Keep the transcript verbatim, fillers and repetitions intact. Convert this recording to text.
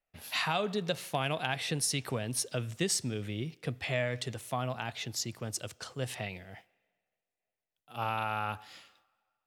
How did the final action sequence of this movie compare to the final action sequence of Cliffhanger? Uh,